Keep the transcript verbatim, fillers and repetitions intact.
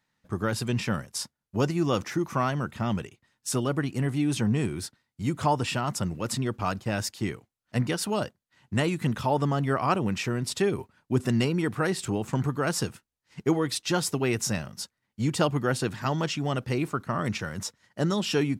Progressive Insurance. Whether you love true crime or comedy, celebrity interviews or news, you call the shots on what's in your podcast queue. And guess what? Now you can call them on your auto insurance too with the Name Your Price tool from Progressive. It works just the way it sounds. You tell Progressive how much you want to pay for car insurance, and they'll show you